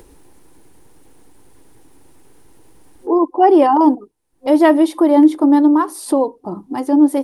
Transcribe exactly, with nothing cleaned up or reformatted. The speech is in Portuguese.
O coreano, eu já vi os coreanos comendo uma sopa, mas eu não sei